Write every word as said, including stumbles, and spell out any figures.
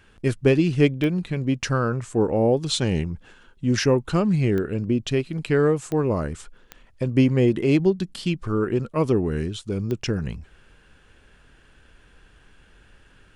If Betty Higdon can be turned for all the same, you shall come here and be taken care of for life, and be made able to keep her in other ways than the turning.